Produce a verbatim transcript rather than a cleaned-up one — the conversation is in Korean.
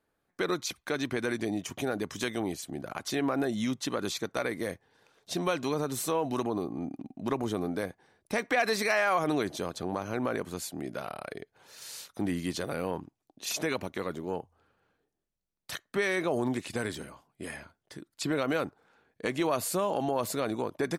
택배로 집까지 배달이 되니 좋긴 한데 부작용이 있습니다. 아침에 만난 이웃집 아저씨가 딸에게 신발 누가 사줬어? 물어보는, 물어보셨는데 택배 아저씨가요! 하는 거 있죠. 정말 할 말이 없었습니다. 근데 이게 있잖아요. 시대가 바뀌어가지고 택배가 오는 게 기다려져요. 예. 집에 가면 애기 왔어? 엄마 왔어가 아니고 내, 택,